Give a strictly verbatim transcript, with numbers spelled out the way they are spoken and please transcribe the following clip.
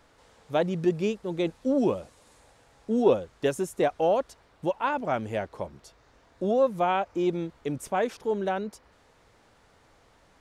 war die Begegnung in Ur. Ur, das ist der Ort, wo Abraham herkommt. Ur war eben im Zweistromland